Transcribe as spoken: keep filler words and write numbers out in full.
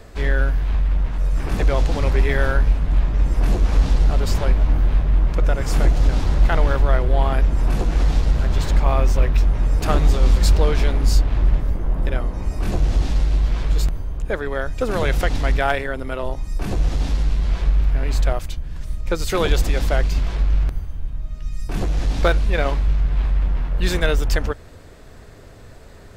here. Maybe I'll put one over here. I'll just like put that expect, you know, kind of wherever I want. And just cause like tons of explosions, you know, just everywhere. Doesn't really affect my guy here in the middle. You know, he's toughed. Because it's really just the effect. But, you know, using that as a temporary